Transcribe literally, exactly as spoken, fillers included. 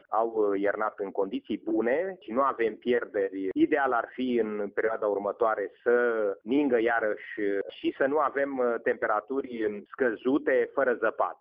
au iernat în condiții bune și nu avem pierderi. Ideal ar fi în perioada următoare să ningă iarăși și să nu avem temperaturi scăzute fără zăpadă.